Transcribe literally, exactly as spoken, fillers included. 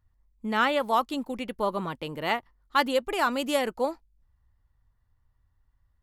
நாய வாக்கிங் கூட்டிட்டு போக மாட்டேங்கிற, அது எப்படி அமைதியா இருக்கும்?